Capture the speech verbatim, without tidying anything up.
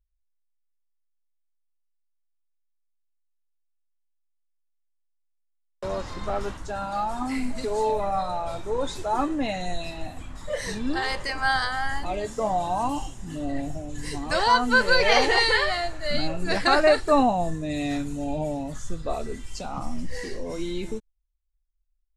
スバルちゃん、今日はどうしたんねん。晴れてます。晴れとん？もうほんま。ドアップブレなんで晴れとんめん、もうスバルちゃん、今日いい服